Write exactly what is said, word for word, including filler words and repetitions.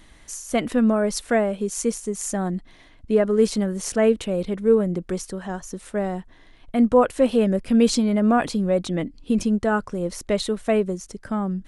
sent for Maurice Frere, his sister's son. The abolition of the slave trade had ruined the Bristol house of Frere, and bought for him a commission in a marching regiment, hinting darkly of special favours to come.